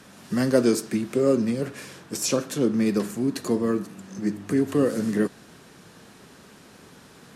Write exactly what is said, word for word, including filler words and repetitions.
Manga those people near a structure made of wood covered with paper and graffiti.